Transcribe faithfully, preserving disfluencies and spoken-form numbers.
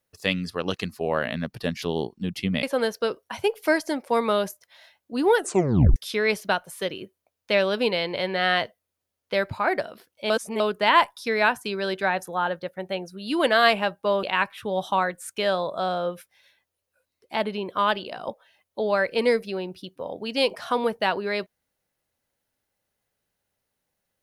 things we're looking for in a potential new teammate. Based on this, but I think first and foremost, we want someone curious about the city they're living in and that they're part of. And so that curiosity really drives a lot of different things. You and I have both actual hard skill of editing audio or interviewing people. We didn't come with that. We were able